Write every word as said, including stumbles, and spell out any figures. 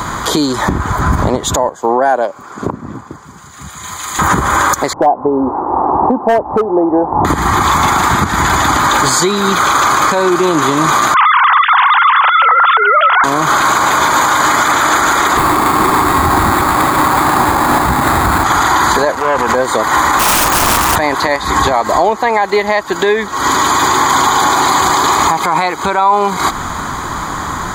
key, and it starts right up. It's got the two point two liter Z code engine. So that rubber does a fantastic job. The only thing I did have to do after I had it put on,